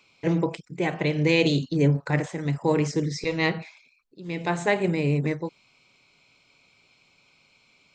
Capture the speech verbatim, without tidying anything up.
un poquito de aprender y, y de buscar ser mejor y solucionar. Y me pasa que me, me pongo